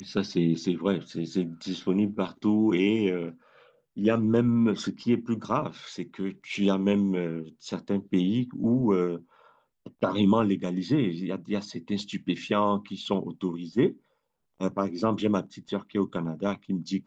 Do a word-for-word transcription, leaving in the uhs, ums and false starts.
Ça, c'est c'est vrai, c'est c'est disponible partout et euh, il y a même ce qui est plus grave, c'est que tu as même euh, certains pays où euh, carrément légalisé. Il y a, il y a certains stupéfiants qui sont autorisés. Euh, par exemple, j'ai ma petite sœur qui est au Canada qui me dit